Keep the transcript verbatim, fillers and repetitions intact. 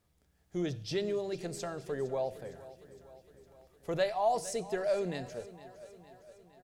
who is genuinely concerned for your welfare. For they all seek their own interest,